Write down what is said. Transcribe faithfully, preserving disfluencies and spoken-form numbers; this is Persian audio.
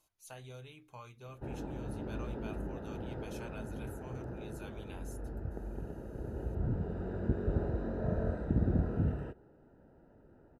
سیارهای پایدار پیش نیازی برای برخورداری بشر از رفاه روی زمین است.